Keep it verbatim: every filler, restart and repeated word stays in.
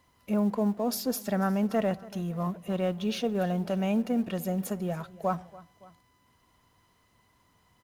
È un composto estremamente reattivo e reagisce violentemente in presenza di acqua.